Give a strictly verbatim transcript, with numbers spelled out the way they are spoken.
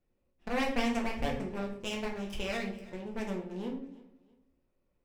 Some of my friends at my place would both stand on my chair and scream for their name.